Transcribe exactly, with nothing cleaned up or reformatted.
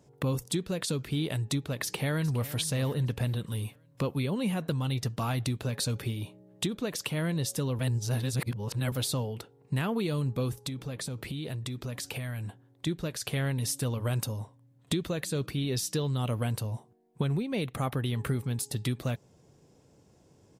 Both Duplex O P and Duplex Karen were for sale independently, but we only had the money to buy Duplex O P. Duplex Karen is still a rent that is never sold. Now we own both Duplex O P and Duplex Karen. Duplex Karen is still a rental. Duplex O P is still not a rental. When we made property improvements to Duplex